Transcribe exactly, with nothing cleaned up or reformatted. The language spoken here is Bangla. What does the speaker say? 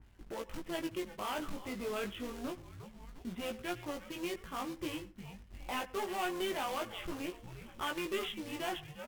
পথচারীকে পার হতে দেওয়ার জন্য জেব্রা ক্রসিং এ থামতেই এত হর্নের আওয়াজ শুনে আমি বেশ নিরাশ